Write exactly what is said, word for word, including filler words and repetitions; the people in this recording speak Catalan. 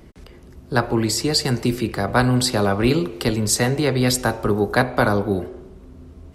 La policia científica va anunciar a l'abril que l'incendi havia estat provocat per algú.